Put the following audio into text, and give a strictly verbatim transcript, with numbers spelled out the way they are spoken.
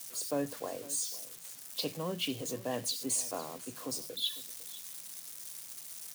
works both ways. Technology has advanced this far because of it.